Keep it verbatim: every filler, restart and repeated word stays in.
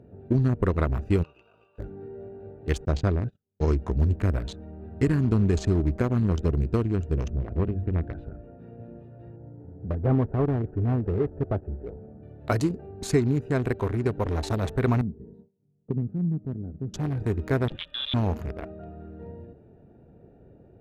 una programación. Estas salas, hoy comunicadas, eran donde se ubicaban los dormitorios de los moradores de la casa. Vayamos ahora al final de este pasillo. Allí se inicia el recorrido por las salas permanentes, comenzando por las dos salas dedicadas a Ojeda.